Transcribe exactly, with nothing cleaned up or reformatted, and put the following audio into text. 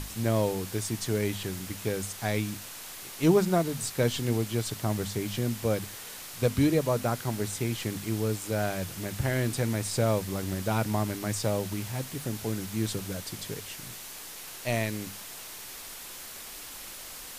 know the situation, because I, it was not a discussion, it was just a conversation, but the beauty about that conversation, it was that my parents and myself, like my dad, mom, and myself, we had different point of views of that situation. And